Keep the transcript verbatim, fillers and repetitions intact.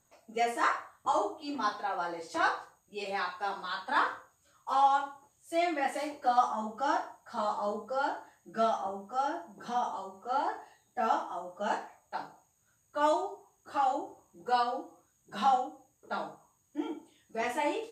जैसा औ की मात्रा वाले शब्द, ये है आपका मात्रा। और सेम वैसे क औकर, ख औकर, ग औकर, घ औकर, ट औकर, ट, कौ, खौ, गौ, घौ, टौ। हम्म वैसा ही